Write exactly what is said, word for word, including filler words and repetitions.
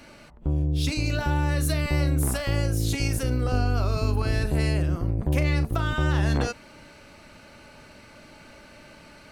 She lies and says she's in love with him. Can't find a